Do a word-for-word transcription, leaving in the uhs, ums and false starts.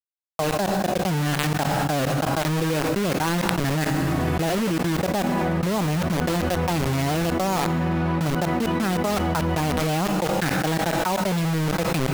เขาก็ไปแต่งงานกับเออกับแฟนเดียวที่อยู่บ้านหลังนั้นอ่ะแล้วอยู่ดีๆก็แบบเรื่องมันเหมือนกำลังจะแต่งแล้วแล้วก็เหมือนกับพี่ชายก็ตัดใจไปแล้วอกหักกำลังจะเข้าไปในมือไปถึง